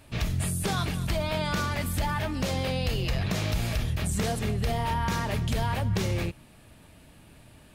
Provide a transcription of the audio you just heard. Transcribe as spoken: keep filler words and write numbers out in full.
Something inside of me tells me that I gotta be